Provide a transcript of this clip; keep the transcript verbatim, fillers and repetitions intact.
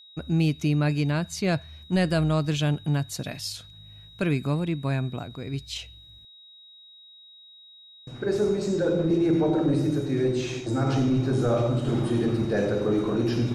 Mit i imaginacija, nedavno održan na Cresu. Prvi govori Bojan Blagojević. Pre svega mislim da mi nije potrebno isticati već značaj mita za konstrukciju identiteta koliko ličnih,